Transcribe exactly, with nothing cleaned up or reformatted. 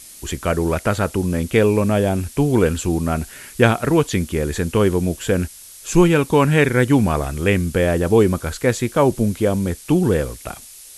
Kadulla tasatunneen kellonajan, tuulen suunnan ja ruotsinkielisen toivomuksen, suojelkoon Herra Jumalan lempeä ja voimakas käsi kaupunkiamme tulelta.